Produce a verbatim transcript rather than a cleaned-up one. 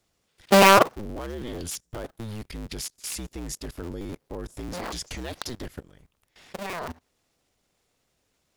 what it is, but you can just see things differently, or things yes. are just connected differently. Yeah.